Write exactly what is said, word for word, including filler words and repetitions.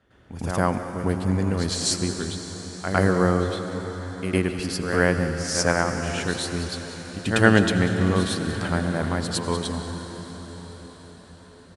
Without waking the noisy sleepers, I arose, ate a piece of bread, and set out in my shirt sleeves, determined to make the most of the time at my disposal.